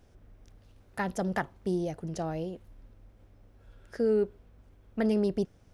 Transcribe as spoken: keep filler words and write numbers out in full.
การจำกัดปีอะคุณจอยคือมันยังมีปี